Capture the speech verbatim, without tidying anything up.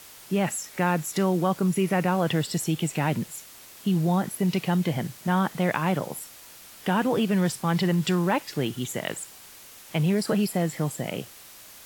Yes, God still welcomes these idolaters to seek his guidance. He wants them to come to him, not their idols. God will even respond to them directly, he says. And here's what he says he'll say.